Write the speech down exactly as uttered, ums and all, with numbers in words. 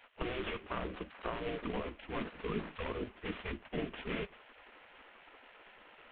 Major parts of Staling's work were to restore efficient and